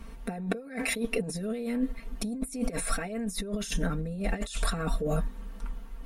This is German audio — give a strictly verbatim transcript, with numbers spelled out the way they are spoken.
Beim Bürgerkrieg in Syrien dient sie der Freien Syrischen Armee als Sprachrohr.